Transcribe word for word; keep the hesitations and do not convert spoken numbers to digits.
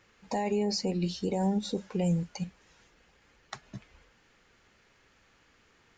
Se elegirá un suplente.